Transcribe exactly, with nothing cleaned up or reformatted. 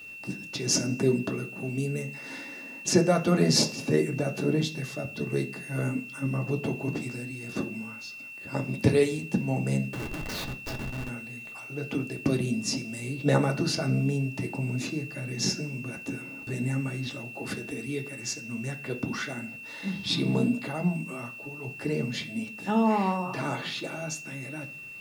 ce se întâmplă cu mine se datorește, datorește faptului că am avut o copilărie frumoasă. Am trăit momente excepționale alături de părinții mei. Mi-am adus aminte cum în fiecare sâmbătă veneam aici la o cofetărie care se numea Căpușan și mâncam acolo crem și nit. Oh. Da, și asta era